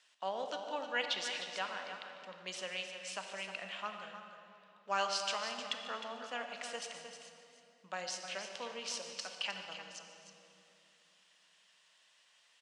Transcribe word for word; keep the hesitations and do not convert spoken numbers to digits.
All the poor wretches had died from misery, suffering, and hunger, whilst trying to prolong their existence by a dreadful resort of cannibalism.